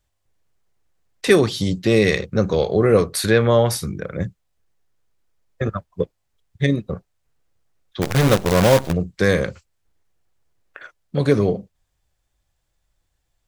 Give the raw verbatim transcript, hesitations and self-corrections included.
手を引いて、なんか俺らを連れ回すんだよね。変な子だ、変な、そう、変な子だなと思って、まあけど、